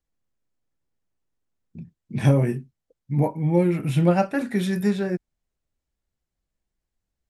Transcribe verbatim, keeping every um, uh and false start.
Ah oui. Moi, moi, je, je me rappelle que j'ai déjà